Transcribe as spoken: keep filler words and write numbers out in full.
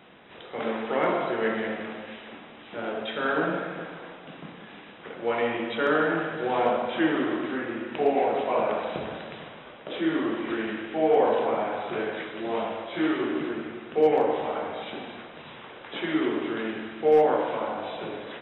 On the front, doing a uh, turn, one eighty turn, one, two, three, four, five, six, two, three, four, five, six, one, two, three, four, five, six, two, three, four, five, six.